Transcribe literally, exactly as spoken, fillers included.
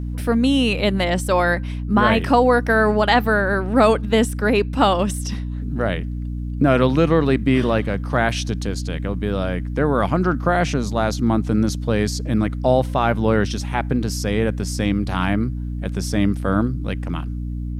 for me in this, or my right. coworker, whatever, wrote this great post. Right. No, it'll literally be like a crash statistic. It'll be like, there were one hundred crashes last month in this place, and like all five lawyers just happened to say it at the same time at the same firm. Like, come on.